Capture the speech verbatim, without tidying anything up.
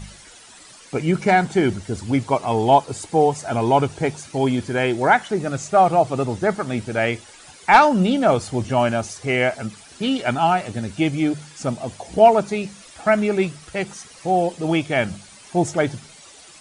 But you can too, because we've got a lot of sports and a lot of picks for you today. We're actually going to start off a little differently today. Al Ninos will join us here, and he and I are going to give you some quality Premier League picks for the weekend. Full slate of